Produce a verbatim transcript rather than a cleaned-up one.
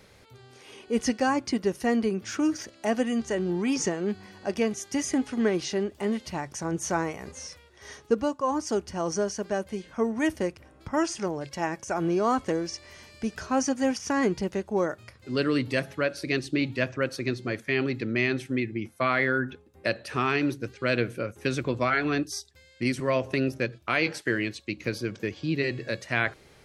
It's a guide to defending truth, evidence, and reason against disinformation and attacks on science. The book also tells us about the horrific personal attacks on the authors because of their scientific work. Literally death threats against me, death threats against my family, demands for me to be fired. At times, the threat of uh, physical violence. These were all things that I experienced because of the heated attack.